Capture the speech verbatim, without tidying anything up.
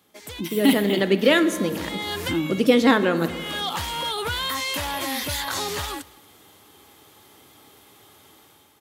Jag känner mina begränsningar. Mm. Och det kanske handlar om att